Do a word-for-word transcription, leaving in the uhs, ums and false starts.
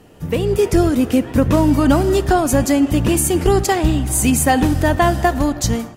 Venditori che propongono ogni cosa, gente che si incrocia e si saluta ad alta voce.